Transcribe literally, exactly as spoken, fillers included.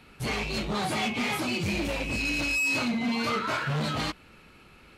Sei que você quer sentir.